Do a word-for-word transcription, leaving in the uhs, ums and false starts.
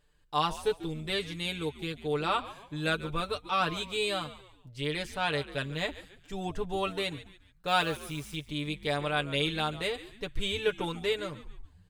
अस तुं'दे जनेहे लोकें कोला लगभग हारी गे आं जेह्ड़े साढ़े कन्नै झूठ बोलदे न, घर C C T V camera नेईं लांदे ते फ्ही लटोंदे न।